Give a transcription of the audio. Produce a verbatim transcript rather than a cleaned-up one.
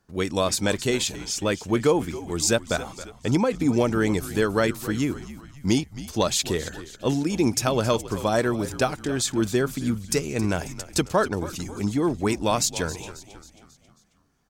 weight loss medications like Wegovy or Zepbound. And you might be wondering if they're right for you. Meet PlushCare, a leading telehealth provider with doctors who are there for you day and night to partner with you in your weight loss journey.